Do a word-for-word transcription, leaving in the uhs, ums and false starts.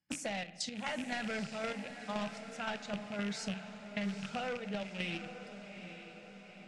Said she had never heard of such a person and hurried away.